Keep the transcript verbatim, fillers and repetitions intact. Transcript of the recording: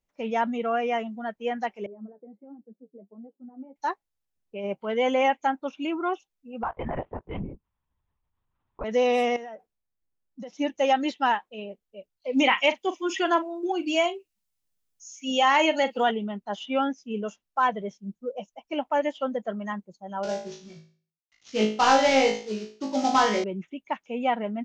que ya miró ella en alguna tienda que le llama la atención, entonces le pones una meta que puede leer tantos libros y va a tener ese premio. Puede decirte ella misma, eh, eh, mira, esto funciona muy bien si hay retroalimentación, si los padres, es, es que los padres son determinantes a la hora de decir. Si el padre, eh, tú como madre, verificas que ella realmente